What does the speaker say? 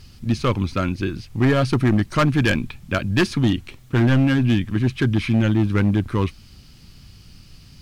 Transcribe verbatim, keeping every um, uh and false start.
the circumstances, we are supremely confident that this week, preliminary week, which is traditionally when the crows